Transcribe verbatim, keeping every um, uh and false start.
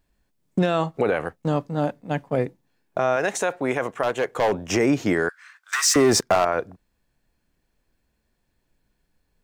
No. Whatever. Nope, not, not quite. Uh, next up, we have a project called J Here. This is... Uh,